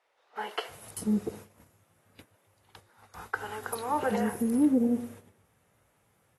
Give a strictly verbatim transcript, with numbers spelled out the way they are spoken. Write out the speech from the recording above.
Like, I'm gonna come over there. Come over there.